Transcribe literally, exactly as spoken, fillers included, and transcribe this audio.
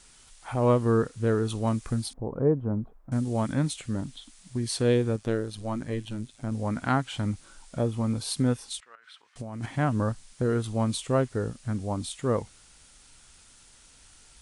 However, there is one principal agent and one instrument. We say that there is one agent and one action, as when the smith strikes with one hammer, there is one striker and one stroke.